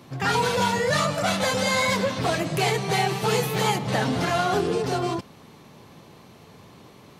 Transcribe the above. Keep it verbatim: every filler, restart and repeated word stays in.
Aún no logro entender por qué te fuiste tan pronto.